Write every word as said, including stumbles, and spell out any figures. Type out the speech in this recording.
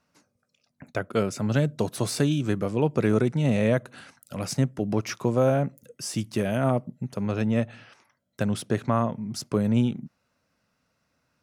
Tak samozřejmě to, co se jí vybavilo prioritně, je, jak vlastně pobočkové sítě a samozřejmě ten úspěch má spojený